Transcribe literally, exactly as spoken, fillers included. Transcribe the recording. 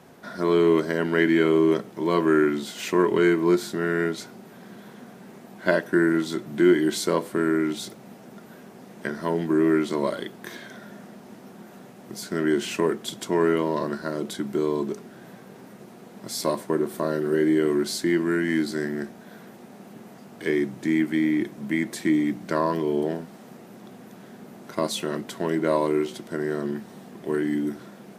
Hello, ham radio lovers, shortwave listeners, hackers, do-it-yourselfers, and homebrewers alike. It's going to be a short tutorial on how to build a software-defined radio receiver using a D V B T dongle. Costs around twenty dollars depending on where you